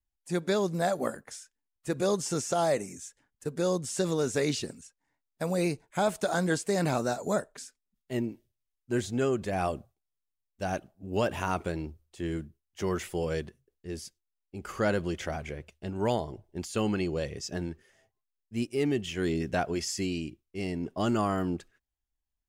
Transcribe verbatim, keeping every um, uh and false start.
to build networks, to build societies, to build civilizations. And we have to understand how that works. And there's no doubt that what happened to George Floyd is incredibly tragic and wrong in so many ways. And the imagery that we see in unarmed